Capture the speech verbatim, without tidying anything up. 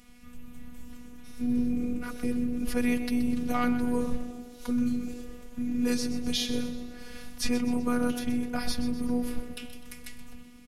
الفريق اللي عنده كل لازم باش تصير مباراة في أحسن ظروف.